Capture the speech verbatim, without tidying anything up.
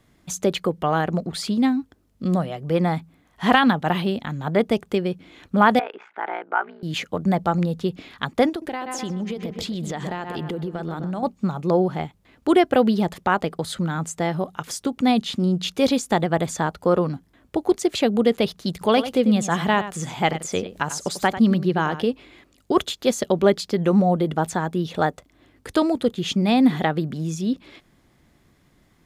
Městečko Palermo usíná? No jak by ne. Hra na vrahy a na detektivy, mladé i staré baví již od nepaměti a tentokrát si můžete přijít zahrát i do divadla Not na dlouhé. Bude probíhat v pátek osmnáctého a vstupné ční čtyři sta devadesát korun. Pokud si však budete chtít kolektivně zahrát s herci a s ostatními diváky, určitě se oblečte do módy dvacátých let. K tomu totiž nejen hra vybízí,